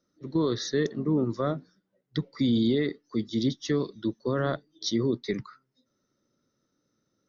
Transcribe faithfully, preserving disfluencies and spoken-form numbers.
rwose ndumva dukwiye kugira icyo dukora cyihutirwa